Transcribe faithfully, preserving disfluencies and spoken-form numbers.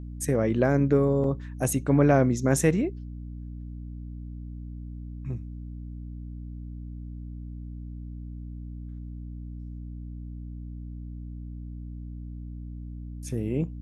se bailando, así como la misma serie. Sí.